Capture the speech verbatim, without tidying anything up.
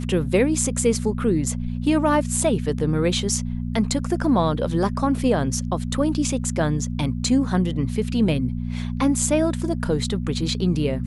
After a very successful cruise, he arrived safe at the Mauritius and took the command of La Confiance of twenty-six guns and two hundred fifty men, and sailed for the coast of British India.